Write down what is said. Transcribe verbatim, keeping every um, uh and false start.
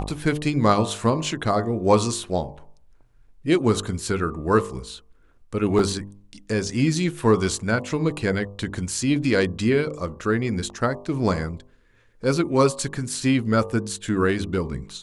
to fifteen miles from Chicago was a swamp. It was considered worthless, but it was as easy for this natural mechanic to conceive the idea of draining this tract of land as it was to conceive methods to raise buildings.